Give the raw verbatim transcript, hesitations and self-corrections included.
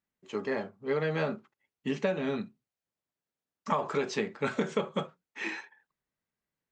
이쪽에. 왜 그러냐면 일단은 어 그렇지. 그래서